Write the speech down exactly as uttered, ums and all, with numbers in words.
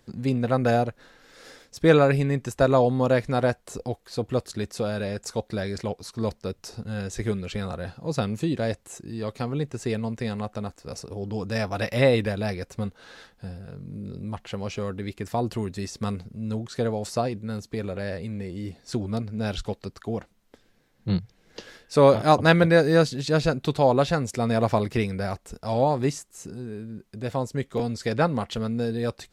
vinner den där. Spelare hinner inte ställa om och räkna rätt och så plötsligt så är det ett skottläge i slottet eh, sekunder senare. Och sen fyra ett. Jag kan väl inte se någonting annat än att alltså, och då, det är vad det är i det läget. Men eh, matchen var körd i vilket fall troligtvis. Men nog ska det vara offside när en spelare är inne i zonen när skottet går. Mm. Så ja, nej, men det, jag, jag känner totala känslan i alla fall kring det att ja visst, det fanns mycket att önska i den matchen, men jag tyck,